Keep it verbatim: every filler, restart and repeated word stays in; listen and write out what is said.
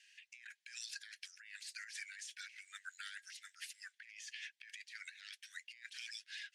Either Bills at the Rams Thursday night special, number nine versus number four in pace, fifty-two and a half point game total.